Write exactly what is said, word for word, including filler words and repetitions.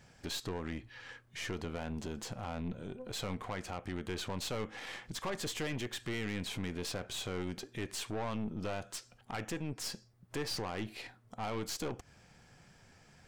the story should have ended, and uh, so I'm quite happy with this one. So it's quite a strange experience for me, this episode. It's one that I didn't dislike. I would still